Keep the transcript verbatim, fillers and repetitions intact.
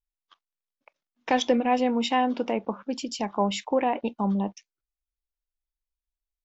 W każdym razie musiałem tutaj pochwycić jakąś kurę i omlet.